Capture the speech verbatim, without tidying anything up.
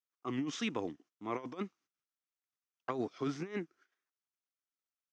أم يصيبهم مرض أو حزن